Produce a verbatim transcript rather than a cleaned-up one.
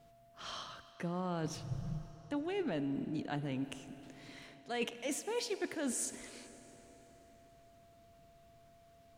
God, the women, I think. Like, especially because